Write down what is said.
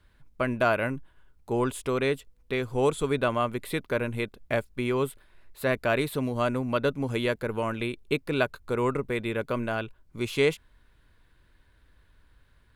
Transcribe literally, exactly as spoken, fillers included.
ਭੰਡਾਰਨ, cold storage ਤੇ ਹੋਰ ਸੁਵਿਧਾਵਾਂ ਵਿਕਸਿਤ ਕਰਨ ਹਿਤ ਐੱਫ ਪੀ ਓਜ਼, ਸਹਿਕਾਰੀ ਸਮੂਹਾਂ ਨੂੰ ਮਦਦ ਮੁਹੱਈਆ ਕਰਵਾਉਣ ਲਈ ਇੱਕ ਲੱਖ ਕਰੋੜ ਰੁਪਏ ਦੀ ਰਕਮ ਨਾਲ ਵਿਸ਼ੇਸ਼